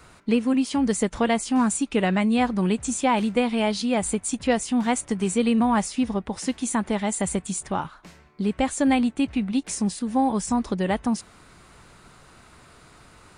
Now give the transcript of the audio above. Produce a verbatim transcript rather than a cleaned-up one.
L'évolution de cette relation ainsi que la manière dont Laetitia Hallyday réagit à cette situation restent des éléments à suivre pour ceux qui s'intéressent à cette histoire. Les personnalités publiques sont souvent au centre de l'attention.